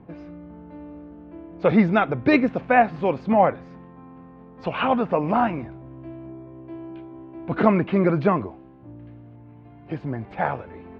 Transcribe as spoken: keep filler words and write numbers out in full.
So he's not the biggest, the fastest, or the smartest. So how does a lion become the king of the jungle? His mentality.